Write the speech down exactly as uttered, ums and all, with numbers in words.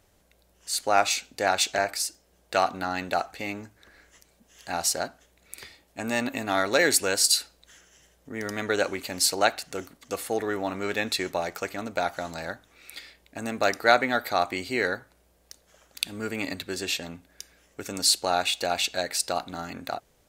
splash dash x dot nine dot ping asset. And then in our layers list, we remember that we can select the, the folder we want to move it into by clicking on the background layer, and then by grabbing our copy here and moving it into position within the splash dash x dot nine.